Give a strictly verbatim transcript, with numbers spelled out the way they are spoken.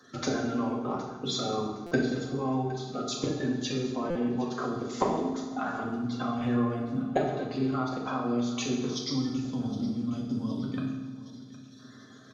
attend and all of that. So there's this world that's split into by what's called the Fold, and our heroine evidently has the powers to destroy the Fold and unite the world again.